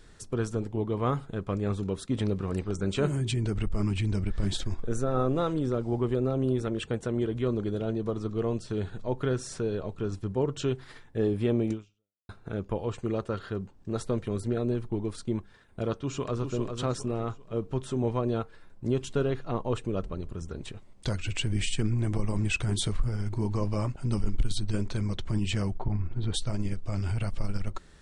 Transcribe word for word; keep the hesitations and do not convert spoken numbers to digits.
Prezydent Głogowa, pan Jan Zubowski. Dzień dobry, panie prezydencie. Dzień dobry panu, dzień dobry państwu. Za nami, za Głogowianami, za mieszkańcami regionu generalnie bardzo gorący okres, okres wyborczy. Wiemy już, że po ośmiu latach nastąpią zmiany w głogowskim ratuszu, a zatem czas na podsumowania nie czterech, a ośmiu lat, panie prezydencie. Tak, rzeczywiście wolą mieszkańców Głogowa nowym prezydentem od poniedziałku zostanie pan Rafał Rok.